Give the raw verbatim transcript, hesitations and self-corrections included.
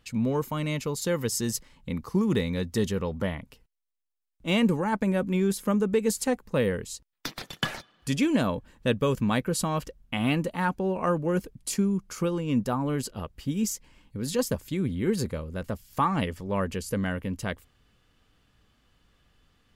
more financial services, including a digital bank. And wrapping up news from the biggest tech players. Did you know that both Microsoft and Apple are worth two trillion dollars apiece? It was just a few years ago that the five largest American tech